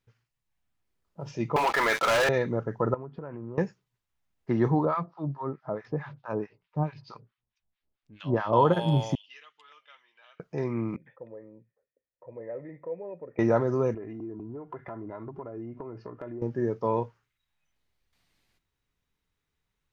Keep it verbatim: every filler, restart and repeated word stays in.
Así como que me trae, me recuerda mucho a la niñez, que yo jugaba fútbol a veces hasta descalzo y ahora ni No. siquiera puedo caminar en, como en, como en algo incómodo porque ya me duele. Y de niño, pues caminando por ahí con el sol caliente y de todo.